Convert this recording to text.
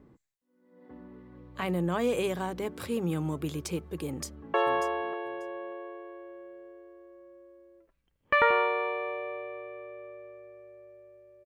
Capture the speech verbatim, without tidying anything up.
Eine neue Ära der Premium-Mobilität beginnt.